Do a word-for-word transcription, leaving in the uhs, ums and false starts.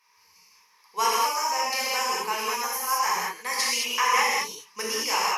Wali Kota Banjarbaru, Kalimantan Selatan, Najmi Adani, meninggal